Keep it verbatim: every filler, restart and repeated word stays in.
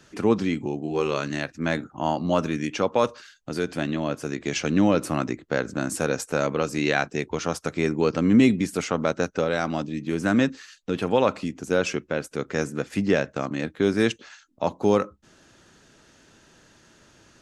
Rodrigo góllal nyert meg a madridi csapat, az ötvennyolcadik és a nyolcvanadik percben szerezte a brazil játékos azt a két gólt, ami még biztosabbá tette a Real Madrid győzelmét, de hogyha valaki itt az első perctől kezdve figyelte a mérkőzést, akkor